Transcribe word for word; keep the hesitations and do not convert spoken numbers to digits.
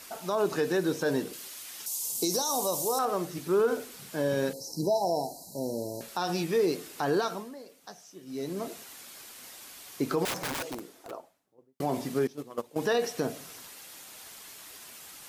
dans le traité de Sanhédrin. Et là, on va voir un petit peu euh, ce qui va euh, arriver à l'armée assyrienne et comment ça va finir. Alors, remettons un petit peu les choses dans leur contexte.